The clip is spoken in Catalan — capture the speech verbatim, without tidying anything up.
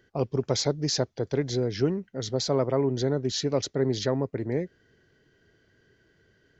El proppassat dissabte tretze de juny es va celebrar l'onzena edició dels Premis Jaume I